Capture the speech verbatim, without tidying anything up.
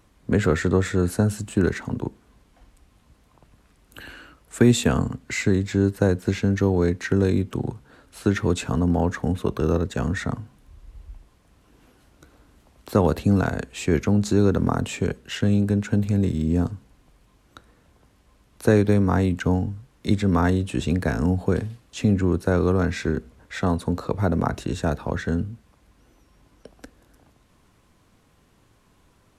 每首诗都是三四句的长度。飞翔是一只在自身周围织了一堵丝绸墙的毛虫所得到的奖赏。在我听来，雪中饥饿的麻雀声音跟春天里一样。在一堆蚂蚁中，一只蚂蚁举行感恩会，庆祝在鹅卵石上从可怕的马蹄下逃生。